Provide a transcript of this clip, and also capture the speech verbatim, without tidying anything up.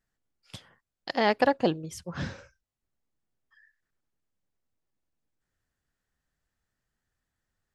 Eh, creo que el mismo.